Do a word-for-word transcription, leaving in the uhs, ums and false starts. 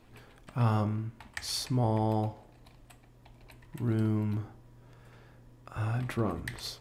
Um, small room uh, drums.